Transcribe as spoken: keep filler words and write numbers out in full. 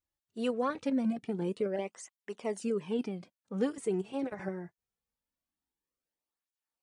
You want to manipulate your ex because you hated losing him or her.